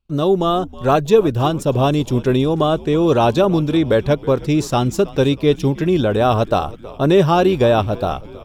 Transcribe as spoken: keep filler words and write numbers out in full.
નવમાં રાજ્ય વિધાનસભાની ચૂંટણીઓમાં તેઓ રાજામુંદ્રી બેઠક પરથી સાંસદ તરીકે ચૂંટણી લડ્યા હતા અને હારી ગયા હતા.